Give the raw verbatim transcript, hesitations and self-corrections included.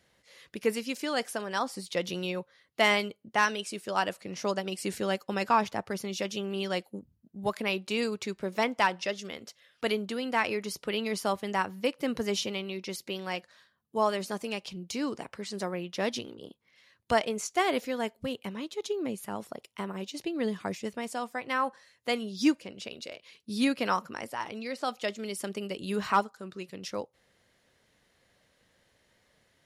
Because if you feel like someone else is judging you, then that makes you feel out of control. That makes you feel like, oh my gosh, that person is judging me. Like, what can I do to prevent that judgment? But in doing that, you're just putting yourself in that victim position and you're just being like, well, there's nothing I can do. That person's already judging me. But instead, if you're like, wait, am I judging myself? Like, am I just being really harsh with myself right now? Then you can change it. You can alchemize that. And your self-judgment is something that you have complete control.